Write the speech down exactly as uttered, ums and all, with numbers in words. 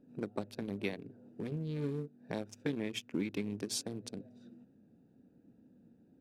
the button again when you have finished reading this sentence.